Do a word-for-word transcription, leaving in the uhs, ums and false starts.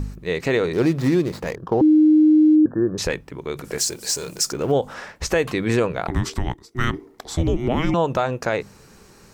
えー、キャリアをより自由にしたい。自由にしたいって僕はよくテストするんですけども、したいっていうビジョンがある人がですね、その前の段階、